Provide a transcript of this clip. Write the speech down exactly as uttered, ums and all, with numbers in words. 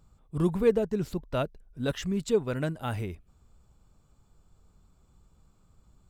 ऋग्वेदातील सूक्तात लक्ष्मीचे वर्णन आहे.